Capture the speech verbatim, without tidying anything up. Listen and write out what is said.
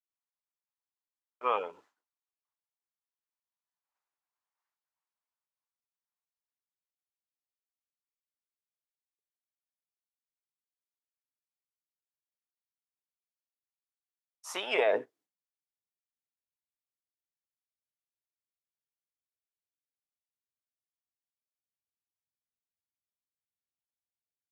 Hã. Sim, é.